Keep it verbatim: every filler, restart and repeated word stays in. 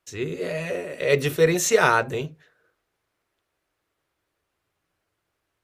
Você é, é diferenciado, hein?